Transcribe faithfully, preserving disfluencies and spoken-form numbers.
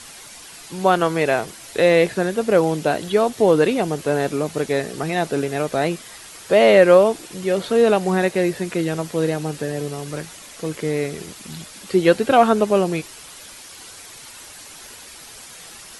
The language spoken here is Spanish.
Bueno, mira, eh, excelente pregunta. Yo podría mantenerlo, porque imagínate, el dinero está ahí. Pero yo soy de las mujeres que dicen que yo no podría mantener un hombre. Porque si yo estoy trabajando por lo mío,